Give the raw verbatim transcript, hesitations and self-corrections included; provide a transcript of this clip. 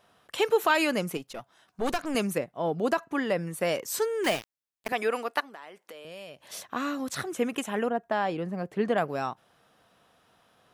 캠프파이어 냄새 있죠. 모닥 냄새, 어, 모닥불 냄새, 순내. 약간 이런 거 딱 날 때, 아, 참 재밌게 잘 놀았다 이런 생각 들더라고요.